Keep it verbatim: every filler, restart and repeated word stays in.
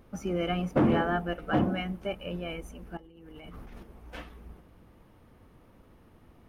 Considera inspirada verbalmente, ella es infalible.